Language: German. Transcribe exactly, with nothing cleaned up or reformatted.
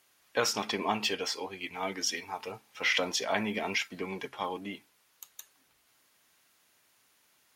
Erst nachdem Antje das Original gesehen hatte, verstand sie einige Anspielungen der Parodie.